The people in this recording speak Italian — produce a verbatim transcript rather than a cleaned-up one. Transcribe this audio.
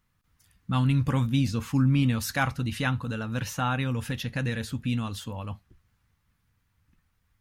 Ma un improvviso, fulmineo scarto di fianco dell'avversario lo fece cadere supino al suolo.